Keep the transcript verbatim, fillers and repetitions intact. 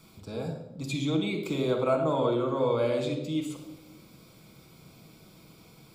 Decisioni che avranno i loro esiti